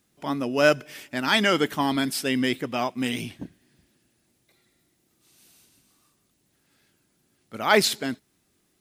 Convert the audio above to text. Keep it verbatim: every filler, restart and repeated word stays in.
on the web, and I know the comments they make about me. But I spent